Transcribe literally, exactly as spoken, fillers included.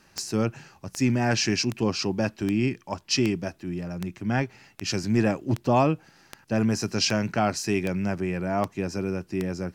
Először a cím első és utolsó betűi, a C betű jelenik meg, és ez mire utal? Természetesen Carl Sagan nevére, aki az eredeti